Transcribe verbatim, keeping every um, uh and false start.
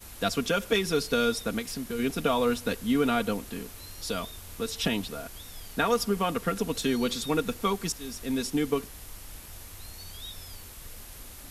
That's what Jeff Bezos does. That makes him billions of dollars that you and I don't do. So let's change that. Now let's move on to principle two, which is one of the focuses in this new book.